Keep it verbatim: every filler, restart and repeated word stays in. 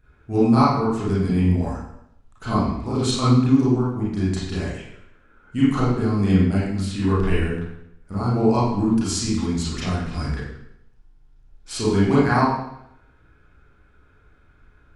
will not work for them anymore. Come, let us undo the work we did today. You cut down the embankments you repaired, and I will uproot the seedlings which I planted. So they went out